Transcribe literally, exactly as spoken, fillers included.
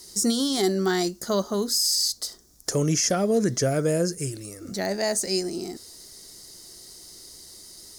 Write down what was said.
Disney and my co-host Tony Shava, the Jive Ass Alien. Jive Ass Alien.